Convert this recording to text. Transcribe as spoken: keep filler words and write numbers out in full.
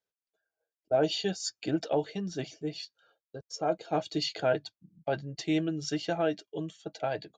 Gleiches gilt auch hinsichtlich der Zaghaftigkeit bei den Themen Sicherheit und Verteidigung.